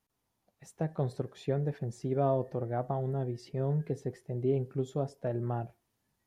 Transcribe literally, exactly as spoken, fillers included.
Esta construcción defensiva otorgaba una visión que se extendía incluso hasta el mar.